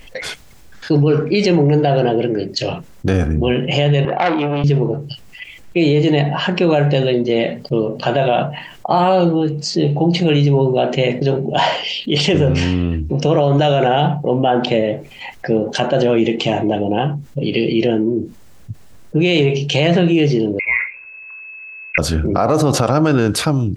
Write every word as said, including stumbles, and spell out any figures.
그 뭘 잊어먹는다거나 그런 거 있죠. 네. 뭘 해야 되는데, 아, 이거 잊어먹었다. 예전에 학교 갈 때도 이제 그 가다가, 아, 그 공책을 잊어먹은 것 같아. 좀, 이래서 음. 돌아온다거나 엄마한테 그 갖다 줘 이렇게 한다거나 이런, 이런, 그게 이렇게 계속 이어지는 거예요. 맞아요. 음. 알아서 잘하면은 참